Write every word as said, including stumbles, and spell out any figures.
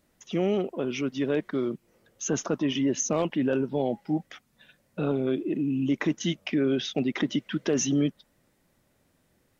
Je dirais que sa stratégie est simple, il a le vent en poupe. Euh, les critiques sont des critiques tout azimut